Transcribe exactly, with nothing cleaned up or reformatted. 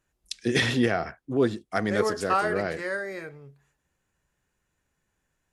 Yeah, well, y I mean, They that's were exactly tired of right. carrying